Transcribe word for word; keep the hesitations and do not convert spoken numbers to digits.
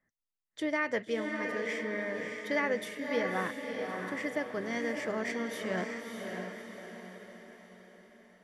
最大的变化就是最大的区别吧，就是在国内的时候上学